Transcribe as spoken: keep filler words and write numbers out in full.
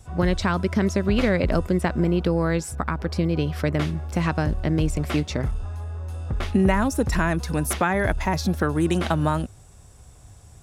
When a child becomes a reader, it opens up many doors for opportunity for them to have an amazing future. Now's the time to inspire a passion for reading among